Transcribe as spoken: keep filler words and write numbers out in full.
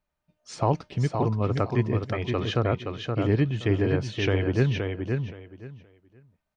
Salt kimi Salt, kurumları kimi taklit kurumları etmeye çalışarak, çalışarak ileri düzeylere sıçrayabilir mi?